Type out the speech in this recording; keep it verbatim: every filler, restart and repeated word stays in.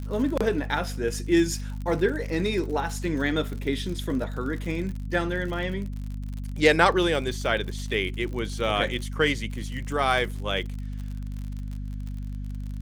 let me go ahead and ask this: Is are there any lasting ramifications from the hurricane down there in Miami? Yeah, not really on this side of the state. It was uh, okay. It's crazy because you drive like